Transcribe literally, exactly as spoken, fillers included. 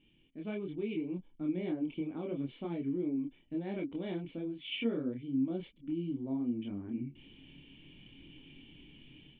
As I was waiting, a man came out of a side room, and at a glance I was sure he must be Long John.